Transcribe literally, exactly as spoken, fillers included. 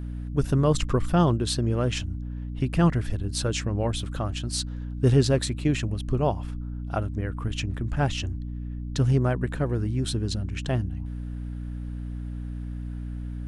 With the most profound dissimulation, he counterfeited such remorse of conscience that his execution was put off, out of mere Christian compassion, till he might recover the use of his understanding.